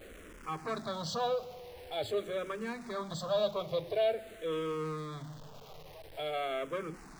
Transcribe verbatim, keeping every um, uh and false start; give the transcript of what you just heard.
a Porta do Sol ás once da mañá, que é onde se vai a concentrar eh, a, bueno,